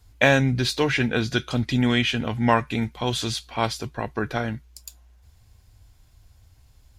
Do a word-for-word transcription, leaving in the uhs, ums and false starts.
and distortion as the continuation of marking pauses past the proper time.